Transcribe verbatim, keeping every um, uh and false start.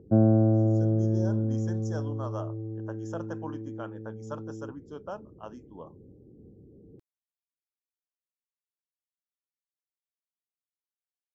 Zuzenbidean lizentziaduna da, eta gizarte politikan eta gizarte zerbitzuetan aditua.